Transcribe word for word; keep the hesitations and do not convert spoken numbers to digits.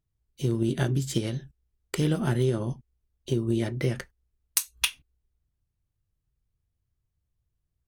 i wi abicel kelo aryo i wi adek.